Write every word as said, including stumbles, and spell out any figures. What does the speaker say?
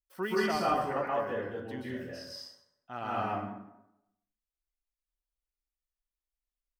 free, free software out there will do this. Um,